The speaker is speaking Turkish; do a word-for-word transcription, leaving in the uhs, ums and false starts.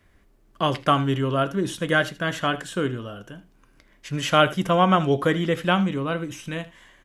alttan veriyorlardı ve üstüne gerçekten şarkı söylüyorlardı. Şimdi şarkıyı tamamen vokaliyle falan veriyorlar ve üstüne